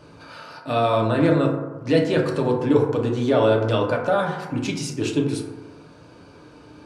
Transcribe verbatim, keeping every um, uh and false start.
Наверное, для тех, кто вот лег под одеяло и обнял кота, включите себе что-нибудь из